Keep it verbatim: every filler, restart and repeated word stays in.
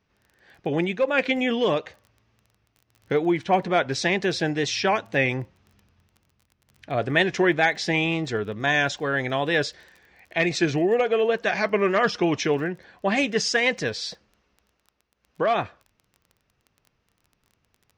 But when you go back and you look, we've talked about DeSantis and this shot thing, uh, the mandatory vaccines or the mask wearing and all this, and he says, well, we're not going to let that happen in our school children. Well, hey, DeSantis, bruh,